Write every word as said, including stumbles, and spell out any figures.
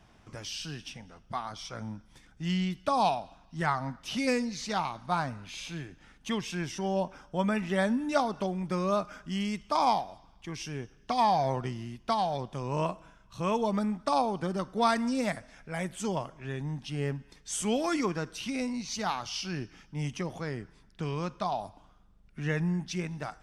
的事情的发生，以道养天下万事。就是说，我们人要懂得以道，就是道理、道德和我们道德的观念来做人间所有的天下事，你就会得到人间的